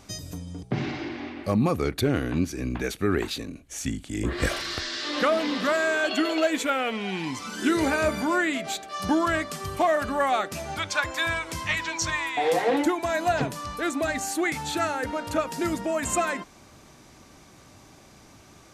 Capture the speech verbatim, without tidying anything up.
A mother turns in desperation, seeking help. Congratulations! You have reached Brick Hard Rock Detective Agency! To my left is my sweet, shy, but tough newsboy side